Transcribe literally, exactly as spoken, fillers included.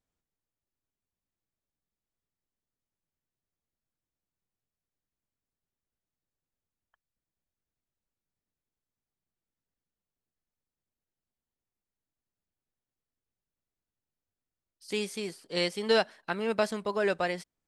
Sí, sí, s- eh, sin duda. A mí me pasa un poco lo parecido.